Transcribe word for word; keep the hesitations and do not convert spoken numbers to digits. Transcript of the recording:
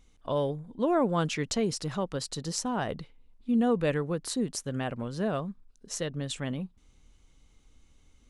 Oh, Laura wants your taste to help us to decide. You know better what suits than Mademoiselle, said Miss Rennie.